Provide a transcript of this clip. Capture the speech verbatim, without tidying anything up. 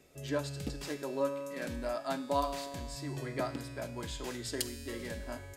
just to take a look and uh, unbox and see what we got in this bad boy. So what do you say we dig in, huh?